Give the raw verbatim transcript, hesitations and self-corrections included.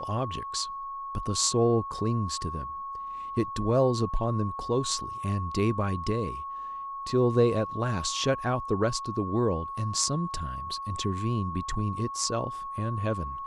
objects, but the soul clings to them. It dwells upon them closely and day by day, till they at last shut out the rest of the world and sometimes intervene between itself and heaven.